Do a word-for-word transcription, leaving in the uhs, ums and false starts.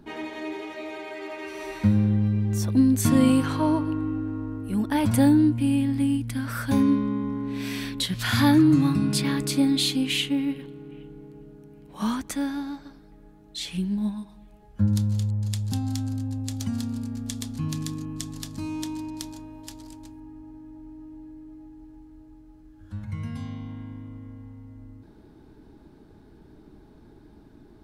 从此以后，用爱等比例的恨，只盼望加减稀释我的寂寞。